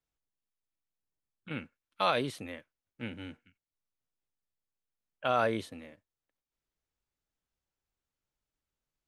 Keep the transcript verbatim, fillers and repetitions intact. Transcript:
うん。ああ、いいっすね。うんうん。ああ、いいっすね。